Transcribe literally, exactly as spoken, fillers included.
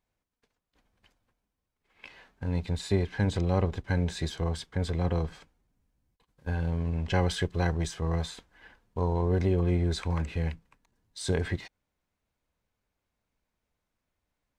And you can see it prints a lot of dependencies for us. It prints a lot of um, JavaScript libraries for us, but we'll really only use one here. So if we